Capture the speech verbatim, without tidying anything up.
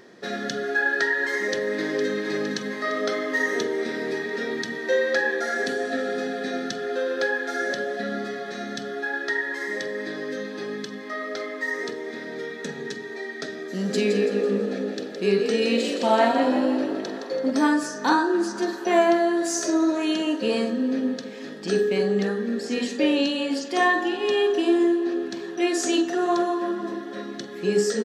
Du für dich frei und hast Angst, festzulegen. Die Vernunft, sie spricht dagegen. Risiko für